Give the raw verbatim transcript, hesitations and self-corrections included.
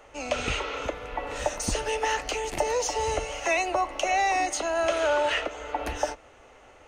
숨이 막힐 듯이 행복해져.